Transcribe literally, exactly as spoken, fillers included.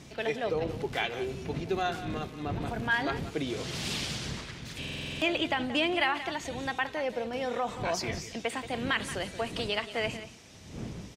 Nicolás Esto López. Un, claro, un poquito más, más, más, más, formal. Más frío. Y también grabaste la segunda parte de Promedio Rojo. Así es. Empezaste en marzo, después que llegaste de...